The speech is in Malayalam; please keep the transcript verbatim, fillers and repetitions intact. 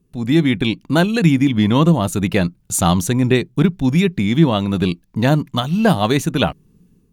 പുതിയ വീട്ടിൽ നല്ല രീതിയിൽ വിനോദം ആസ്വദിക്കാൻ സാംസങ്ങിന്റെ ഒരു പുതിയ ടി.വി. വാങ്ങുന്നതിൽ ഞാൻ നല്ല ആവേശത്തിലാ.